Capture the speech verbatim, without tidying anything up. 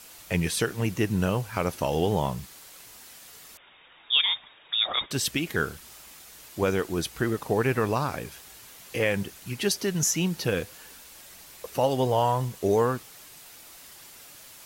and you certainly didn't know how to follow along. To speaker, whether it was pre-recorded or live, and you just didn't seem to follow along or